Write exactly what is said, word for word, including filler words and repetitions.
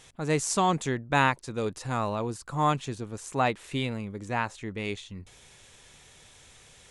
As I sauntered back to the hotel, I was conscious of a slight feeling of exacerbation.